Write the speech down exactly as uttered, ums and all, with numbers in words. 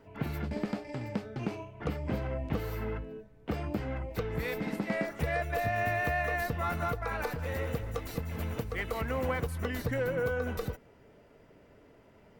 C'est pour nous expliquer